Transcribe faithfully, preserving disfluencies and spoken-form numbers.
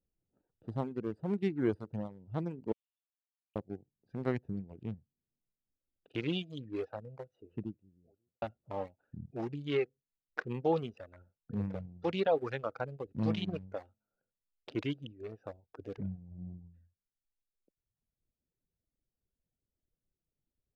그 사람들을 섬기기 위해서 그냥 하는 거라고 생각이 드는 거지. 기리기 위해서 하는 거지. 기리기 위해서. 어, 음. 우리의 근본이잖아. 그러니까 음. 뿌리라고 생각하는 거지. 뿌리니까 음. 기리기 위해서 그들을. 음.